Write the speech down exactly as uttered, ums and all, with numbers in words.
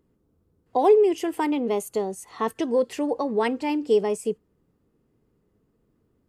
All mutual fund investors have to go through a one-time K Y C.